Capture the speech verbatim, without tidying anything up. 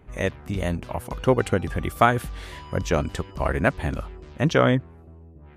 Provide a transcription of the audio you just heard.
at the end of October twenty twenty-five, where John took part in a panel. Enjoy!